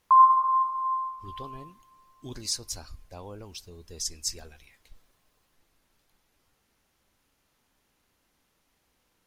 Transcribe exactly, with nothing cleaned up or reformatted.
Plutonen ur izotza dagoela uste dute zientzialariek.